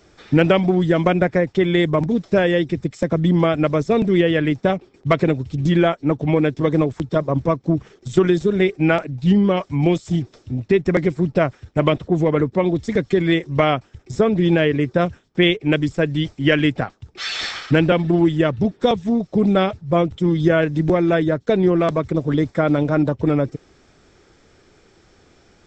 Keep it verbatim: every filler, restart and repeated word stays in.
na ndambu ya mbandaka kele bambuta ya iketekisa kabima na bazandu ya ya leta baka na kukidila na kumona tibaka na kufuta bampaku zole zole na dima mosi ntete baka futa na bantukuvu wa balopango tika kele bazandu ina ya leta pe na bisadi ya leta. Na ndambu ya Bukavu kuna bantu ya dibwala ya Kaniola baka na kuleka na nganda kuna na